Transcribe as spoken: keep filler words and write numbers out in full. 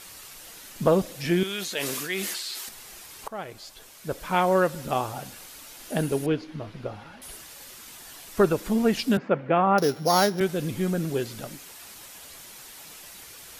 both Jews and Greeks, Christ, the power of God and the wisdom of God. For the foolishness of God is wiser than human wisdom,